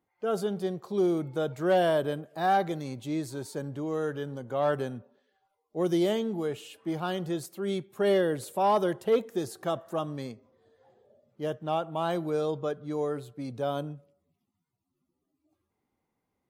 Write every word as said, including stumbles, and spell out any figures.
doesn't include the dread and agony Jesus endured in the garden, or the anguish behind his three prayers, "Father, take this cup from me, yet not my will, but yours be done."